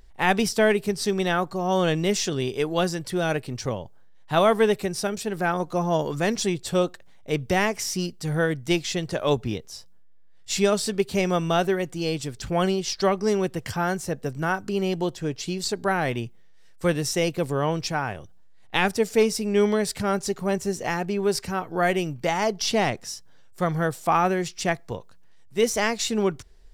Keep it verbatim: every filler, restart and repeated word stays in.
Abby started consuming alcohol, and initially it wasn't too out of control. However, the consumption of alcohol eventually took a backseat to her addiction to opiates. She also became a mother at the age of twenty, struggling with the concept of not being able to achieve sobriety for the sake of her own child. After facing numerous consequences, Abby was caught writing bad checks from her father's checkbook. This action would